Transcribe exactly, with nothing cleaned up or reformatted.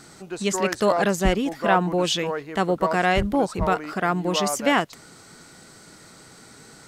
Если кто разорит храм Божий, того покарает Бог, ибо храм Божий свят.